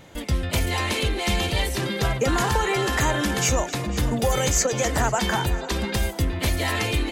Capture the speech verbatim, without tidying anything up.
Yamamorin Karncho, Woro Soja Kabaka.